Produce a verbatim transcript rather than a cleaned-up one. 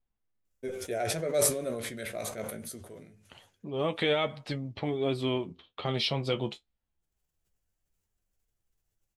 Ja, ich habe bei Barcelona immer viel mehr Spaß gehabt beim Zugucken. Ja, okay, ja, den Punkt, also kann ich schon sehr gut